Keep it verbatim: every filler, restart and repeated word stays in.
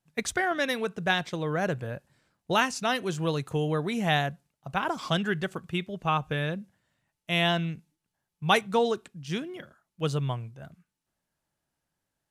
experimenting with The Bachelorette a bit. Last night was really cool where we had about a hundred different people pop in, and Mike Golick Junior was among them.